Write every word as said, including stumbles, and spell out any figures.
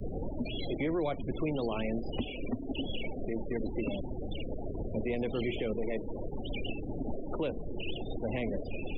If you ever watch Between the Lions, you ever see that? At the end of every show, they had Cliff, the hanger.